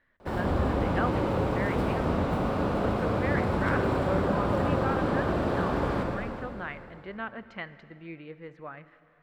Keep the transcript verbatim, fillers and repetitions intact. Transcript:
Did not attend to the beauty of his wife.